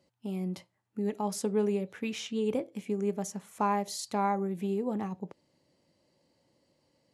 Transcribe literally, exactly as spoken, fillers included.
And we would also really appreciate it if you leave us a five-star review on Apple.